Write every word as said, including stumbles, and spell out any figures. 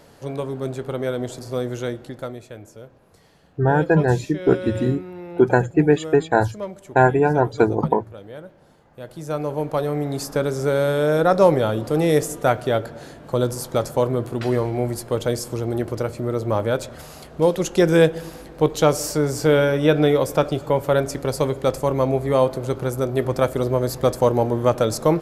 Rządowych będzie premierem jeszcze co najwyżej kilka miesięcy. Madenasi protiti tutasti bezpiecza. Staria nam panią premier, jak i za nową panią minister z Radomia. I to nie jest tak, jak koledzy z Platformy próbują mówić społeczeństwu, że my nie potrafimy rozmawiać. No otóż kiedy podczas z jednej z ostatnich konferencji prasowych Platforma mówiła o tym, że prezydent nie potrafi rozmawiać z Platformą Obywatelską,